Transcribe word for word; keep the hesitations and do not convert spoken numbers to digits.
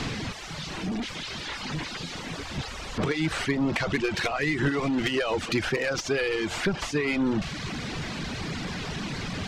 Brief in Kapitel drei hören wir auf die Verse vierzehn